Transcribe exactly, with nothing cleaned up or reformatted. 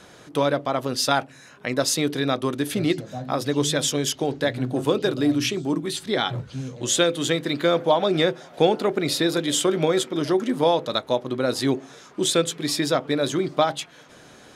Vitória para avançar. Ainda sem o treinador definido, as negociações com o técnico Vanderlei Luxemburgo esfriaram. O Santos entra em campo amanhã contra o Princesa de Solimões pelo jogo de volta da Copa do Brasil. O Santos precisa apenas de um empate